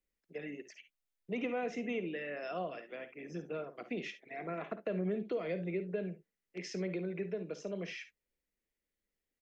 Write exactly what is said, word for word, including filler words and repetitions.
جميل. نيجي بقى يا سيدي ل- اه يبقى الجديد ده ما فيش يعني. انا حتى مومنتو عجبني جدا، اكس مان جميل جدا، بس انا مش